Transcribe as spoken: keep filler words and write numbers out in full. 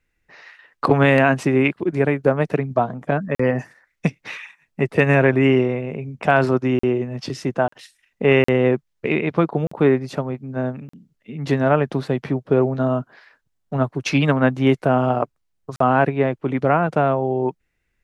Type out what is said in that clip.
Come anzi direi da mettere in banca e e tenere lì in caso di necessità. E e e poi comunque diciamo in in generale tu sei più per una una cucina, una dieta varia, equilibrata o